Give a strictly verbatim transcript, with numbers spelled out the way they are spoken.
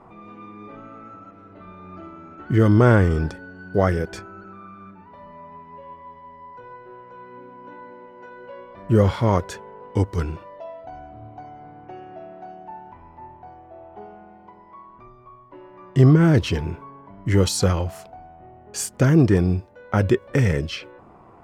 Your mind quiet. Your heart open. Imagine yourself standing at the edge